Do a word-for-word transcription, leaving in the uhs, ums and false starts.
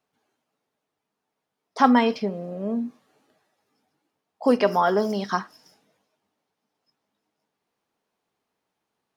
ทำไมถึง คุยกับหมอเรื่องนี้คะ?